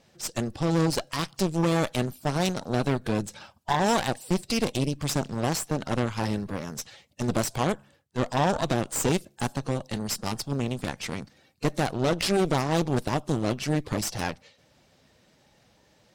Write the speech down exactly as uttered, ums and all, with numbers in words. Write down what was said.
and polos, activewear, and fine leather goods, all at fifty to eighty percent less than other high-end brands. And the best part? They're all about safe, ethical, and responsible manufacturing. Get that luxury vibe without the luxury price tag.